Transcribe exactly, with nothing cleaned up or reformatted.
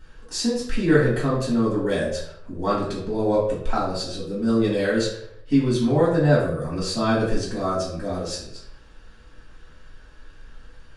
Since Peter had come to know the Reds, who wanted to blow up the palaces of the millionaires, he was more than ever on the side of his gods and goddesses.